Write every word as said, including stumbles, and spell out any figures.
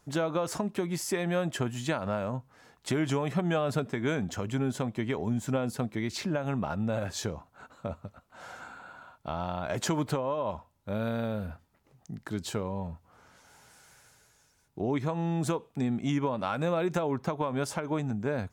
자가 성격이 세면 져주지 않아요. 제일 좋은 현명한 선택은 져주는 성격의 온순한 성격의 신랑을 만나야죠. 아, 애초부터, 에, 그렇죠. 오형섭님 이 번 아내 말이 다 옳다고 하며 살고 있는데